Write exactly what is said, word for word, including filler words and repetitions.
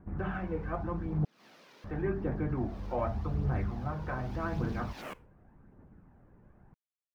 ได้เลยครับเรามีจะเลือกจากกระดูกอ่อนตรงไหนของร่างกายได้หมดครับ